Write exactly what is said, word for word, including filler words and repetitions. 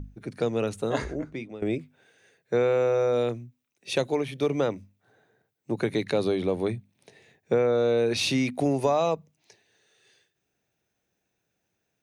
decât camera asta, un pic mai mic. Uh, și acolo și dormeam. Nu cred că e cazul aici la voi. Uh, și cumva